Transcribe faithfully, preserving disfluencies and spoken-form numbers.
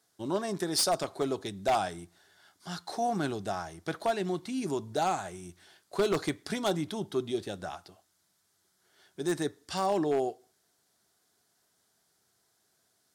non è interessato a quello che dai, ma come lo dai, per quale motivo dai quello che prima di tutto Dio ti ha dato. Vedete, Paolo